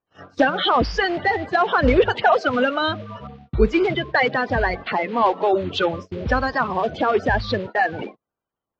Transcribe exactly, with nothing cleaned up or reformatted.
讲好圣诞交换礼物要挑什么了吗？我今天就带大家来台贸购物中心，教大家好好挑一下圣诞礼。